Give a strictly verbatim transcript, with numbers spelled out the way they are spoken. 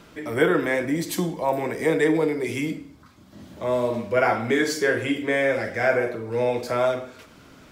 Litter, man, these two um, on the end, they went in the heat. Um, but I missed their heat, man. I got it at the wrong time.